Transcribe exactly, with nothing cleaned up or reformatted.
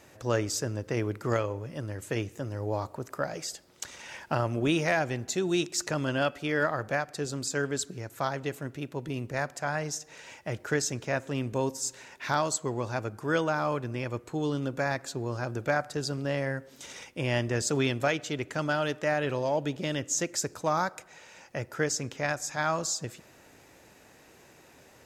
place and that they would grow in their faith and their walk with Christ. Um, we have in two weeks coming up here our baptism service. We have five different people being baptized at Chris and Kathleen Both's house, where we'll have a grill out and they have a pool in the back, so we'll have the baptism there. And uh, so we invite you to come out at that. It'll all begin at six o'clock at Chris and Kath's house. If